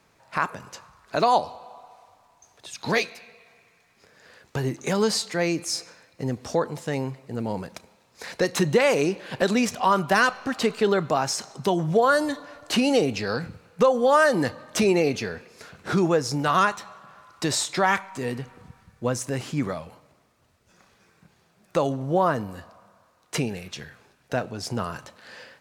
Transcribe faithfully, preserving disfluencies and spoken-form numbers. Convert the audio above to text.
happened at all, which is great. But it illustrates an important thing in the moment. That today, at least on that particular bus, the one teenager, the one teenager who was not distracted was the hero. The one teenager that was not